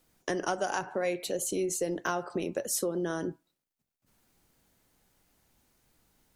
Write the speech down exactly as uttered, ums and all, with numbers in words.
and other apparatus used in alchemy but saw none.